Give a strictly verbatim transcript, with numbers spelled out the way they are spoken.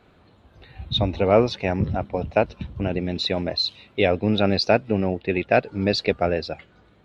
Són treballs que han aportat una dimensió més, i alguns han estat d'una utilitat més que palesa.